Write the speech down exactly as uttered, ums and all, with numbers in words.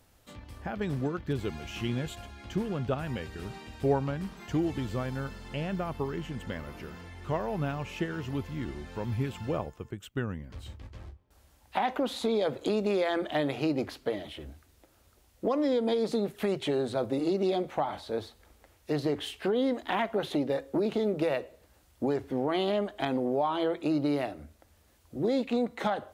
Having worked as a machinist, tool and die maker, foreman, tool designer, and operations manager, Carl now shares with you from his wealth of experience. Accuracy of E D M and heat expansion. One of the amazing features of the E D M process is the extreme accuracy that we can get with ram and wire E D M. We can cut